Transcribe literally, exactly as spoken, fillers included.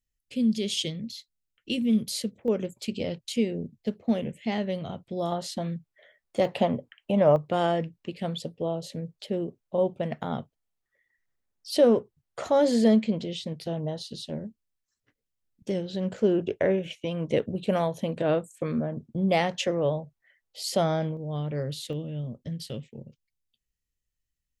conditioned, even supportive to get to the point of having a blossom that can, you know, a bud becomes a blossom to open up. So causes and conditions are necessary. Those include everything that we can all think of from a natural sun, water, soil, and so forth.